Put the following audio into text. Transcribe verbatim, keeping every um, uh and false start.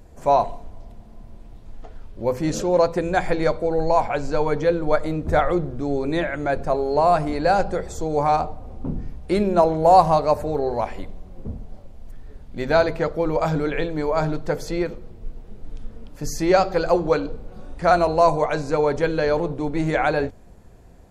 fa وفي سورة النحل يقول الله عز وجل وإن تعدوا نعمة الله لا تحصوها إن الله غفور رحيم. لذلك يقول أهل العلم وأهل التفسير في السياق الأول كان الله عز وجل يرد به على